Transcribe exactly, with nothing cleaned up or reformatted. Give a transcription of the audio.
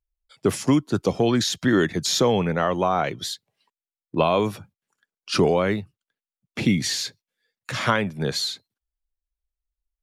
the fruit that the Holy Spirit had sown in our lives: love, joy, peace, kindness,